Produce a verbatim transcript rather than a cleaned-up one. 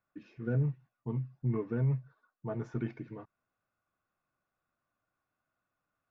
Ich, wenn und nur wenn man es richtig macht.